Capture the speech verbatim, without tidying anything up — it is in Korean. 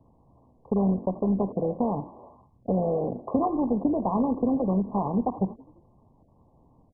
그러니까 좀 더 그래서 어 그런 부분 근데 나는 그런 거 너무 잘 아니까 걱